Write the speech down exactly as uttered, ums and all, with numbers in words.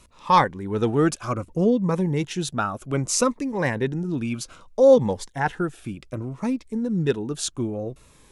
Hardly were the words out of Old Mother Nature's mouth when something landed in the leaves almost at her feet and right in the middle of school.